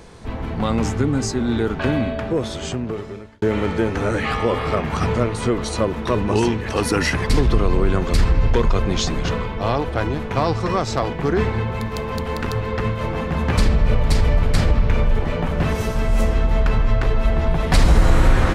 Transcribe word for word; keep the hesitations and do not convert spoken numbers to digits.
Маңызды мәселелердің осы бір күні өмірден ай қорқам, қатаң сөгіс салып қалмасын. Ол таза жігіт. Бұл туралы ойланған. Қорқатын ештеңе жоқ. Ал қане, талқыға салып көрейік.